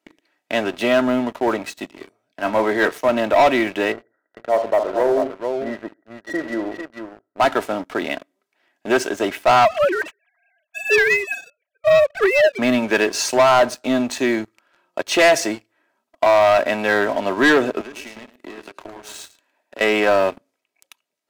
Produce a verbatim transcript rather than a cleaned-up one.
and the Jam Room Recording Studio. And I'm over here at Front End Audio today to talk about the Rode Music Tubule microphone preamp. And this is a five, meaning that it slides into a chassis, uh, and there on the rear of this unit is, of course, a uh,